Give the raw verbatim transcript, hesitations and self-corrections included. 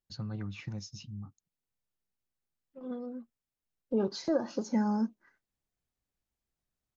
什么有趣的事情吗？嗯，有趣的事情，